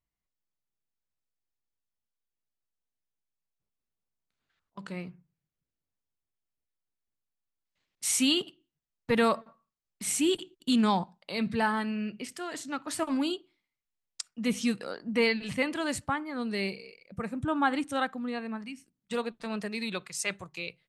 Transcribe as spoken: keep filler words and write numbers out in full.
Ok. Sí, pero sí y no. En plan, esto es una cosa muy de ciud- del centro de España, donde, por ejemplo, Madrid, toda la Comunidad de Madrid, yo lo que tengo entendido y lo que sé, porque